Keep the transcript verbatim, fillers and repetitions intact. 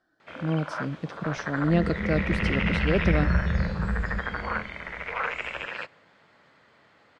Молодцы, это хорошо. Меня как-то отпустило после этого.